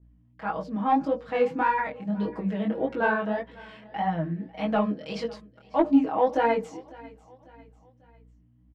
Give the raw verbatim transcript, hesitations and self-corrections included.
Ik haal altijd mijn hand op, geef maar. En dan doe ik hem weer in de oplader. Um, en dan is het ook niet altijd